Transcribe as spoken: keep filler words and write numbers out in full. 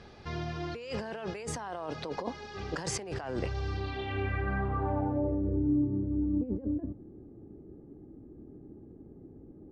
बेघर और बेसहारा औरतों को घर से निकाल दे।